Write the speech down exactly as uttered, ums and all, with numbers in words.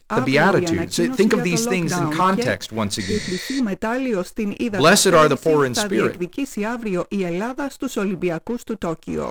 the Beatitudes. Think of these things in context once again. Blessed are the poor in spirit.